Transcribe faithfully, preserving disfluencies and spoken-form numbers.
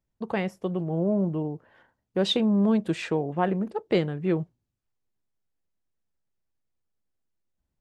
conhece todo mundo. Eu achei muito show, vale muito a pena, viu?